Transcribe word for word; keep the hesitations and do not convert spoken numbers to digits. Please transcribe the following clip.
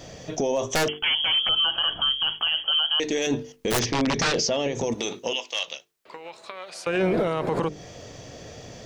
Ковақта республика сан рекордын олықтады. Коваққа сайын покрут